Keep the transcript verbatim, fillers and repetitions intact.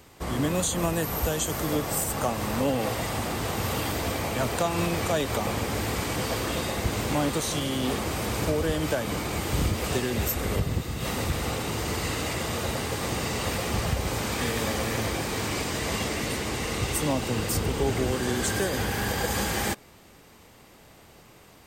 夢の島熱帯植物館の夜間開館、毎年恒例みたいにやってるんですけど、えー、スマートにスポットを合流して